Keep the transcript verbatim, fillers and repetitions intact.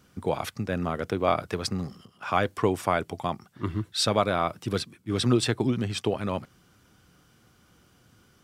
God Aften Danmark, og det var, det var sådan et high-profile-program. Mm-hmm. Så var der, de var, vi var simpelthen nødt til at gå ud med historien om,